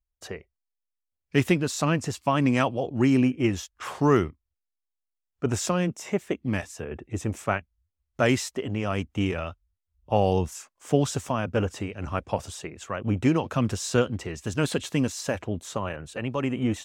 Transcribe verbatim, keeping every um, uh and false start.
They think that science is finding out what really is true. But the scientific method is in fact based in the idea of falsifiability and hypotheses, right? We do not come to certainties. There's no such thing as settled science. Anybody that you